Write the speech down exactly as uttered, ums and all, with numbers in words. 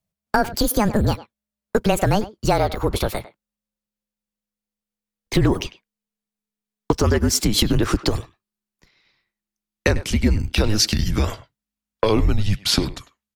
Av Christian Unge. Uppläst av mig, Gerhard Håberstoffer. Prolog. åttonde augusti tjugohundrasjutton. Äntligen kan jag skriva. Armen är gipsad.